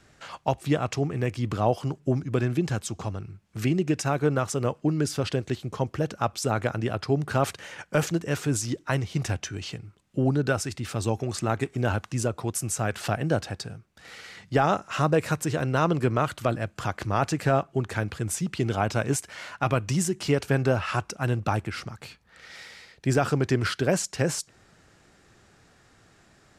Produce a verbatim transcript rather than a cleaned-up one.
Ob wir Atomenergie brauchen, um über den Winter zu kommen. Wenige Tage nach seiner unmissverständlichen Komplettabsage an die Atomkraft öffnet er für sie ein Hintertürchen, ohne dass sich die Versorgungslage innerhalb dieser kurzen Zeit verändert hätte. Ja, Habeck hat sich einen Namen gemacht, weil er Pragmatiker und kein Prinzipienreiter ist, aber diese Kehrtwende hat einen Beigeschmack. Die Sache mit dem Stresstest